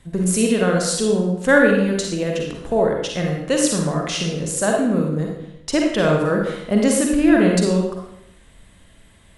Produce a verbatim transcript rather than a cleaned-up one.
been seated on a stool very near to the edge of the porch, and at this remark she made a sudden movement, tipped over, and disappeared into a